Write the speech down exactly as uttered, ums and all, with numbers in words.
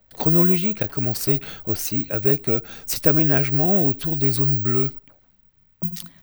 chronologique a commencé aussi avec euh, cet aménagement autour des zones bleues.